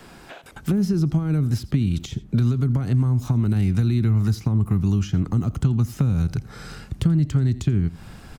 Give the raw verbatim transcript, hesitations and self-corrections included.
This is a part of the speech delivered by Imam Khamenei, the leader of the Islamic Revolution, on October third, twenty twenty-two.